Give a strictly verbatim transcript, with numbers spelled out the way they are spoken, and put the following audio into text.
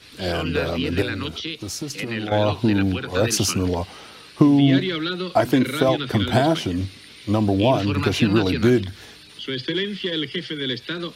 And, um, and then the sister-in-law, who, or ex-sister-in-law, who I think felt compassion, number one, because she really did